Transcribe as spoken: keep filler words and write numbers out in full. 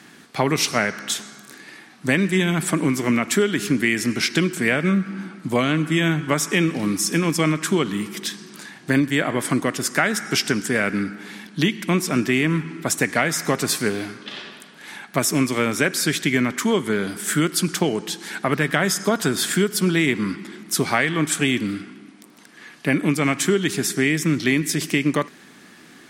Paulus schreibt: Wenn wir von unserem natürlichen Wesen bestimmt werden, wollen wir, was in uns, in unserer Natur liegt. Wenn wir aber von Gottes Geist bestimmt werden, liegt uns an dem, was der Geist Gottes will. Was unsere selbstsüchtige Natur will, führt zum Tod, aber der Geist Gottes führt zum Leben, zu Heil und Frieden. Denn unser natürliches Wesen lehnt sich gegen Gott.